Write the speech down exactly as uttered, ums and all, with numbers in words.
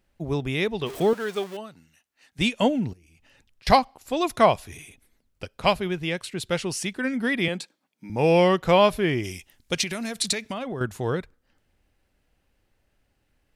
will be able to order the one, the only, chock full of coffee. The coffee with the extra special secret ingredient, more coffee. But you don't have to take my word for it.